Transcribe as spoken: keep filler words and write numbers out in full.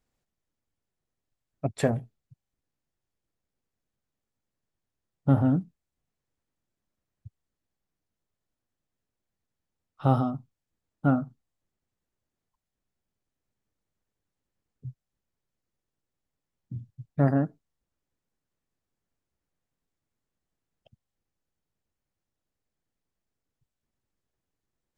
अच्छा। हाँ हाँ। हाँ हाँ। हाँ हाँ। हाँ